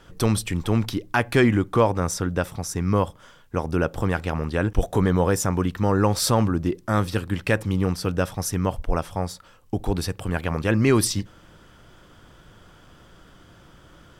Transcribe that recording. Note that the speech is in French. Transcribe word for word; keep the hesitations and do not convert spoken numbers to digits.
Tombe, c'est une tombe qui accueille le corps d'un soldat français mort lors de la Première Guerre mondiale, pour commémorer symboliquement l'ensemble des un virgule quatre million de soldats français morts pour la France au cours de cette Première Guerre mondiale, mais aussi